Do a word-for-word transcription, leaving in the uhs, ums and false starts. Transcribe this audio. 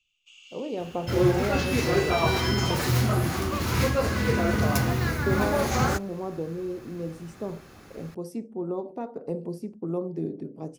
Oui, en partenariat avec les à un moment donné inexistant. Impossible pour l'homme, pas impossible pour l'homme de, de pratiquer.